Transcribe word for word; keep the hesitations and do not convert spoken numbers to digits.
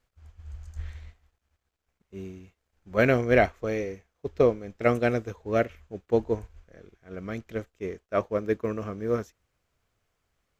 Y bueno, mira, fue justo me entraron ganas de jugar un poco al- a la Minecraft que estaba jugando ahí con unos amigos, así